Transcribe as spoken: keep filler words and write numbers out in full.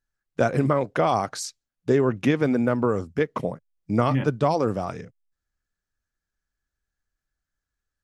that in Mount Gox, they were given the number of Bitcoin, not yeah. the dollar value.